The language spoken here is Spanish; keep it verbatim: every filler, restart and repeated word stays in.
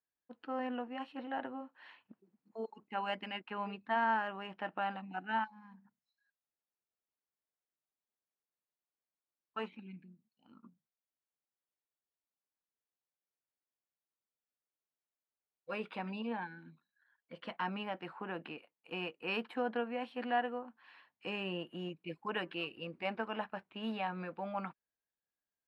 justo en los viajes largos, pucha, voy a tener que vomitar, voy a estar para la embarrada. Hoy sí lo he intentado. Oye, es que amiga, es que amiga, te juro que eh, he hecho otros viajes largos, eh, y te juro que intento con las pastillas, me pongo unos